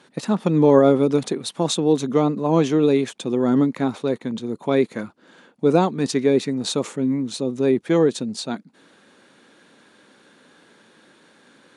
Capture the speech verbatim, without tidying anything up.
It happened, moreover, that it was possible to grant large relief to the Roman Catholic and to the Quaker without mitigating the sufferings of the Puritan sect.